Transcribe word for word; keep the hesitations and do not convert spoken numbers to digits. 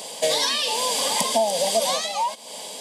어, 먹었다.